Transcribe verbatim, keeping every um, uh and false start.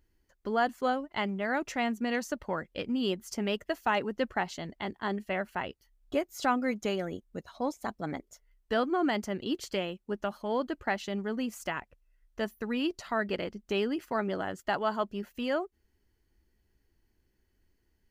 blood flow, and neurotransmitter support it needs to make the fight with depression an unfair fight. Get stronger daily with Whole Supplement. Build momentum each day with the Whole Depression Relief Stack, the three targeted daily formulas that will help you feel